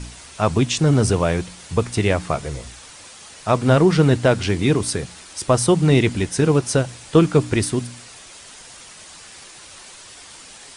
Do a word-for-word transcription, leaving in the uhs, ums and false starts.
обычно называют бактериофагами. Обнаружены также вирусы, способные реплицироваться только в присутствии